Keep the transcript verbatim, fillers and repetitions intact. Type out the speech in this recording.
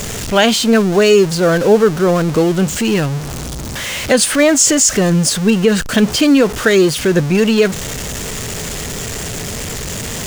splashing of waves or an overgrown golden field. As Franciscans, we give continual praise for the beauty of